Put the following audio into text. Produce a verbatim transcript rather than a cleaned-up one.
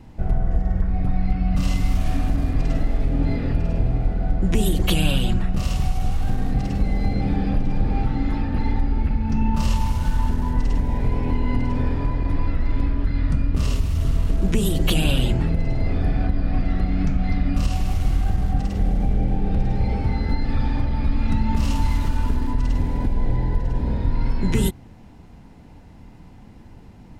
The game. The game. The